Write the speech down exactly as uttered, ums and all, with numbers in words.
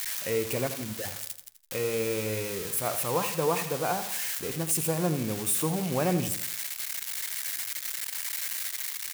آه كلام من ده. آه ف- فواحده واحده بقى لقيت نفسي فعلا وسطهم وانا مش